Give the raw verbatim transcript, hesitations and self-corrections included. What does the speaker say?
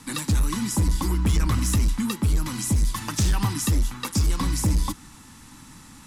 Nana Claro, you me say, you will be a mommy say, you will be a mommy say, but you a mommy say, but you a mommy say.